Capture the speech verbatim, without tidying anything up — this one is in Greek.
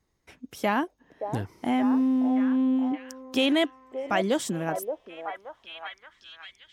Πια. Ναι. Ε, και είναι παλιός συνεργάτης.